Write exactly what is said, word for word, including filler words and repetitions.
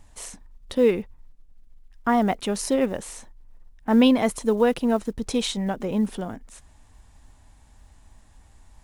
two. I am at your service. I mean as to the working of the petition, not the influence.